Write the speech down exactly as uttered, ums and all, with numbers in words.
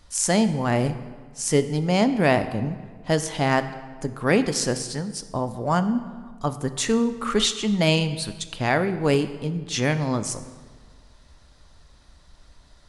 Same way, Sydney Mandragon has had the great assistance of one of the two Christian names which carry weight in journalism.